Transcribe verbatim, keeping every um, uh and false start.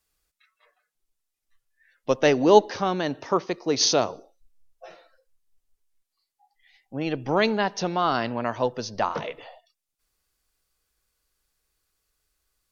But they will come, and perfectly so. We need to bring that to mind when our hope has died.